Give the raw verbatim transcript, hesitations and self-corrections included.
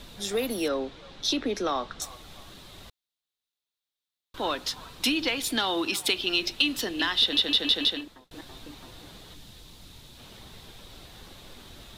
Radio. Keep it locked. Port. D J Snow is taking it international.